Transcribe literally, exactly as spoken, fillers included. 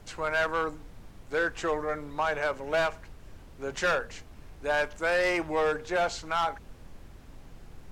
whenever their children might have left the church, that they were just not